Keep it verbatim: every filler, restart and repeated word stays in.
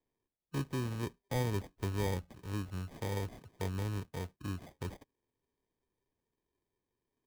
It is always preserved within size for many of its